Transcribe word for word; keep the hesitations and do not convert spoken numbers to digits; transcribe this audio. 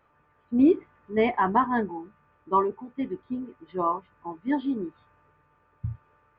Smith naît à Marengo, dans le comté de King George, en Virginie.